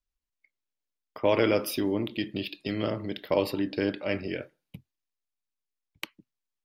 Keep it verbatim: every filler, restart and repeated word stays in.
Korrelation geht nicht immer mit Kausalität einher.